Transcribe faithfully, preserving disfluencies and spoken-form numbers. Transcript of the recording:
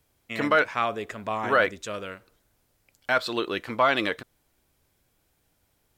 and Combi- how they combine right. with each other. Absolutely. Combining a